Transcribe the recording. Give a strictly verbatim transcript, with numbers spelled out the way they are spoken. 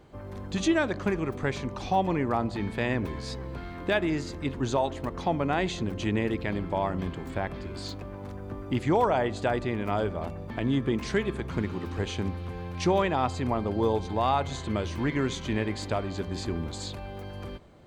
Did you know that clinical depression commonly runs in families? That is, it results from a combination of genetic and environmental factors. If you're aged eighteen and over and you've been treated for clinical depression, join us in one of the world's largest and most rigorous genetic studies of this illness.